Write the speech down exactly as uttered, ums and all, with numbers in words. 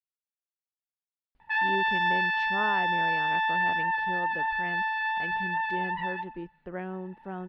You can then try Mariana for having killed the prince and condemn her to be thrown from